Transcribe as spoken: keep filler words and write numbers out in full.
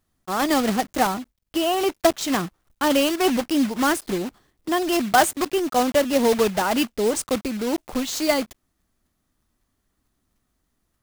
ನಾನ್ ಅವ್ರ ಹತ್ರ ಕೇಳಿದ ತಕ್ಷಣ ಆ ರೈಲ್ವೆ ಬುಕಿಂಗ್ ಗುಮಾಸ್ತ್ರು ನಂಗೆ ಬಸ್ ಬುಕಿಂಗ್ ಕೌಂಟರ್‌ಗೆ ಹೋಗೋ ದಾರಿ ತೋರ್ಸ್ಕೊಟ್ಟಿದ್ದು ಖುಷಿ ಆಯ್ತು.